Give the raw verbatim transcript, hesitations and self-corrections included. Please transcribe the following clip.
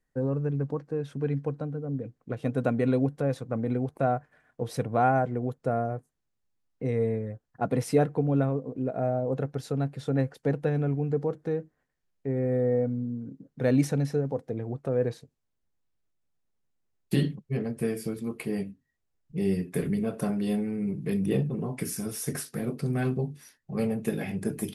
alrededor del deporte es súper importante también. La gente también le gusta eso, también le gusta observar, le gusta eh, apreciar cómo la- la- otras personas que son expertas en algún deporte eh, realizan ese deporte, les gusta ver eso. Sí, obviamente eso es lo que eh, termina también vendiendo, ¿no? Que seas experto en algo. Obviamente la gente te